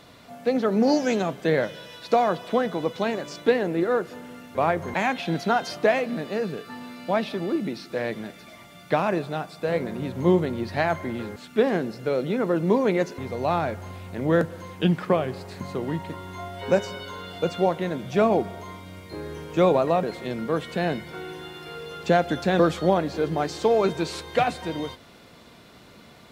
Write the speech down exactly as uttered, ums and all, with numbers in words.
Things are moving up there. Stars twinkle, the planets spin, the earth vibrates. Action, it's not stagnant, is it? Why should we be stagnant? God is not stagnant. He's moving, He's happy, He spins. The universe moving, it's, He's alive. And we're in Christ. So we can, let's, let's walk into Job. Job, I love this, in verse ten. Chapter ten, verse one, he says, my soul is disgusted with